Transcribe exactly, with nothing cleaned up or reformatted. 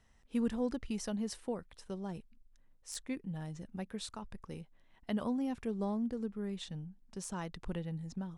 He would hold a piece on his fork to the light, scrutinize it microscopically, and only after long deliberation decide to put it in his mouth.